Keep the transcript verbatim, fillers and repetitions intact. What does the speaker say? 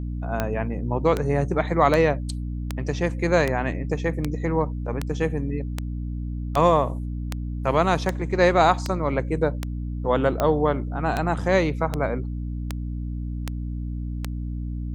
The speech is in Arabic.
آه يعني الموضوع هي هتبقى حلوة عليّا، أنت شايف كده يعني أنت شايف إن دي حلوة؟ طب أنت شايف إن دي آه، طب أنا شكلي كده هيبقى أحسن والّا كده والّا الأول؟ أنا أنا خايف أحلق ال